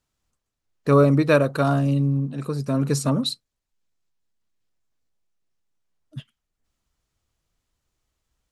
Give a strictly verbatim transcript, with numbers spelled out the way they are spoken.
Te voy a invitar acá en el cosito en el que estamos.